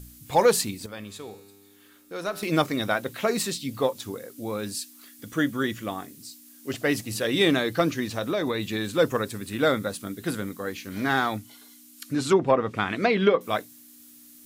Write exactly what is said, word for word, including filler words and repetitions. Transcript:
policies of any sort. There was absolutely nothing of that. The closest you got to it was the pre-brief lines, which basically say, you know, countries had low wages, low productivity, low investment because of immigration. Now, this is all part of a plan. It may look like